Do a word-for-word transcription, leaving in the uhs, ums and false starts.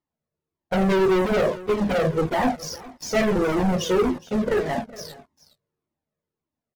El llaurador entre advocats sembla un ocell entre gats.